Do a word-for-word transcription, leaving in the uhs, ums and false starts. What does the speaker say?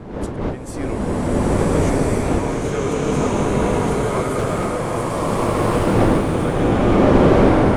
скомпенсировать.